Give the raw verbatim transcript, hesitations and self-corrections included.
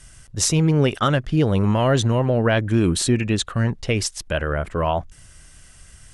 The seemingly unappealing Mars Normal ragu suited his current tastes better after all.